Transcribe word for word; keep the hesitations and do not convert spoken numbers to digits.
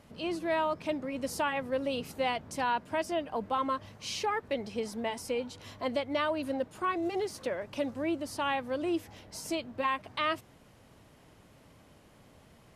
Israel can breathe a sigh of relief that uh, President Obama sharpened his message, and that now even the Prime Minister can breathe a sigh of relief, sit back after.